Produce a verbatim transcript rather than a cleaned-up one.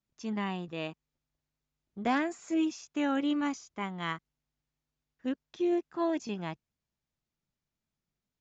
地内で断水しておりましたが、復旧工事が